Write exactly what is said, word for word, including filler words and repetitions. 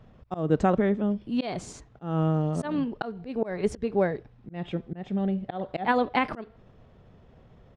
Oh, the Tyler Perry film? Yes. Uh, Some a big word. It's a big word. Matri- matrimony? Al- ac- Al- acrom-